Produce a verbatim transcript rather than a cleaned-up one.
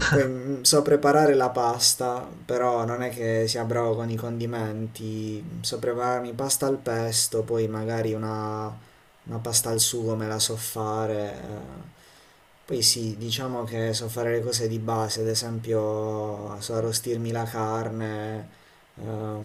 Poi mm, so preparare la pasta, però non è che sia bravo con i condimenti. So prepararmi pasta al pesto, poi magari una, una pasta al sugo me la so fare. eh. Poi sì, diciamo che so fare le cose di base, ad esempio so arrostirmi la carne, eh,